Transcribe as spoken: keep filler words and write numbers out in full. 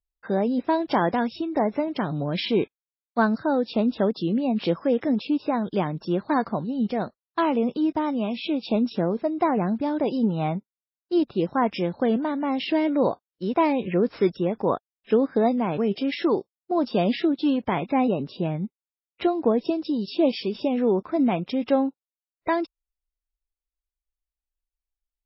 和一方找到新的增长模式。往后全球局面只会更趋向两极化。孔印证，二零一八年是全球分道扬镳的一年，一体化只会慢慢衰落。一旦如此，结果如何乃未知数。目前数据摆在眼前，中国经济确实陷入困难之中。当